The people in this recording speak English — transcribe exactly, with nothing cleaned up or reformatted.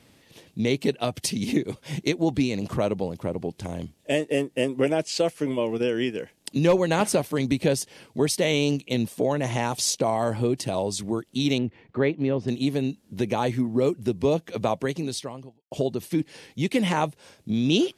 Make it up to you. It will be an incredible, incredible time. And and, and we're not suffering while we're there either. No, we're not suffering because we're staying in four and a half star hotels. We're eating great meals. And even the guy who wrote the book about breaking the stronghold of food, you can have meat